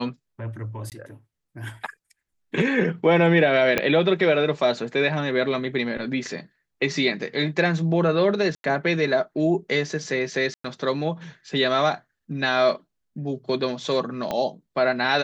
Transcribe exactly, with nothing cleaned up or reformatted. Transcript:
A propósito. Bueno, mira, a ver, el otro que verdadero o falso, este déjame verlo a mí primero. Dice el siguiente: el transbordador de escape de la U S C S Nostromo se llamaba Nabucodonosor. No, para nada.